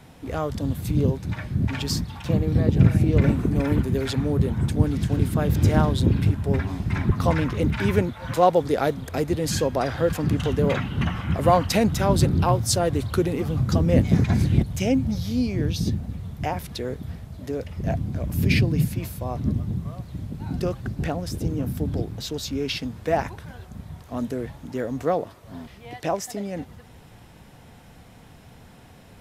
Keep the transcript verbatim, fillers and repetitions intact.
You're out on the field, you just can't imagine the feeling knowing that there's more than twenty, twenty-five thousand people coming, and even probably, I, I didn't saw, but I heard from people there were around ten thousand outside, they couldn't even come in. ten years after the uh, officially FIFA took Palestinian Football Association back under their umbrella. The Palestinian